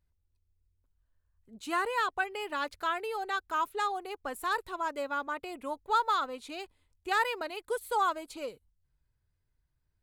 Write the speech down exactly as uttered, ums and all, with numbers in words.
જ્યારે આપણને રાજકારણીઓના કાફલાઓને પસાર થવા દેવા માટે રોકવામાં આવે છે ત્યારે મને ગુસ્સો આવે છે.